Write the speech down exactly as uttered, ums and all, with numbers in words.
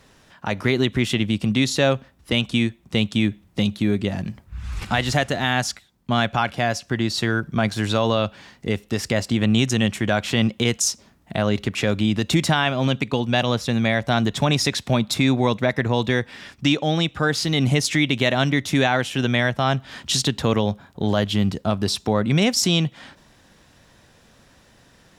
I greatly appreciate if you can do so. Thank you, thank you, thank you again. I just had to ask my podcast producer, Mike Zerzolo, if this guest even needs an introduction. It's Eliud Kipchoge, the two-time Olympic gold medalist in the marathon, the twenty-six point two world record holder, the only person in history to get under two hours for the marathon, just a total legend of the sport. You may have seen